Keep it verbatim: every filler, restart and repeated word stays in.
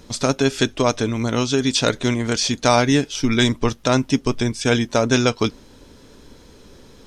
Sono state effettuate numerose ricerche universitarie sulle importanti potenzialità della coltivazione.